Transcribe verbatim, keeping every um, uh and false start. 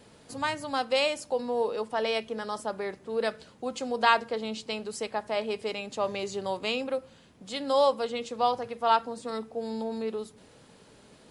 Mais uma vez, como eu falei aqui na nossa abertura, o último dado que a gente tem do Secafé é referente ao mês de novembro. De novo, a gente volta aqui a falar com o senhor com números